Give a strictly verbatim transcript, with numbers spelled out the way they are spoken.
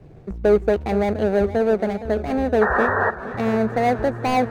It's basic, and then eraser, we're going to click on eraser, and select the size